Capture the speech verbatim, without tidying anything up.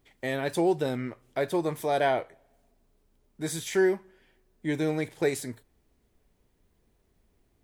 And I told them, I told them flat out, this is true. You're the only place in